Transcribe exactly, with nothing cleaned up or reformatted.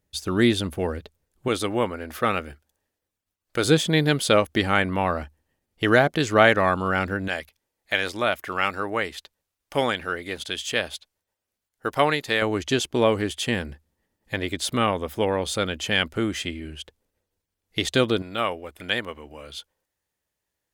The reason for it was the woman in front of him. Positioning himself behind Mara, he wrapped his right arm around her neck and his left around her waist, pulling her against his chest. Her ponytail was just below his chin, and he could smell the floral-scented shampoo she used. He still didn't know what the name of it was.